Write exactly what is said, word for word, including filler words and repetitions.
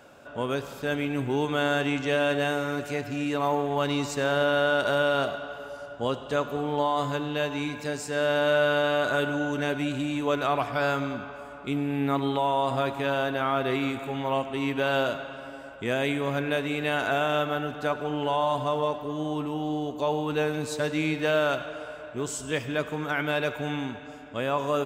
وبث منهما رجالا كثيرا ونساء واتقوا الله الذي تساءلون به والأرحام إن الله كان عليكم رقيبا يا أيها الذين آمنوا اتقوا الله وقولوا قولا سديدا يصلح لكم أعمالكم ويغفر